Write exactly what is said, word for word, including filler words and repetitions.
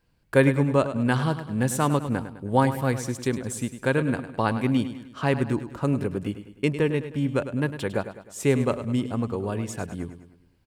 ꯀꯔꯤꯒꯨꯝꯕ ꯅꯍꯥꯛ ꯅꯁꯥꯃꯛꯅ Wi-Fi system ꯑꯁꯤ ꯀꯔꯝꯅ ꯄꯥꯟꯒꯅꯤ ꯍꯥꯏꯕꯗꯨ ꯈꯪꯗ꯭ꯔꯕꯗꯤ ꯏꯟꯇꯔꯅꯦꯠ ꯄꯤꯕ ꯅꯠꯇ꯭ꯔꯒ ꯁꯦꯝꯕ ꯃꯤ ꯑꯃꯒ ꯋꯥꯔꯤ ꯁꯥꯕꯤꯌꯨ꯫